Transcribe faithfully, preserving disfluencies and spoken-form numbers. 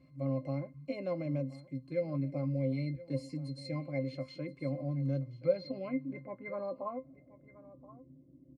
volontaire, énormément discuté. On est en moyen de séduction pour aller chercher, puis on, on a besoin des pompiers volontaires.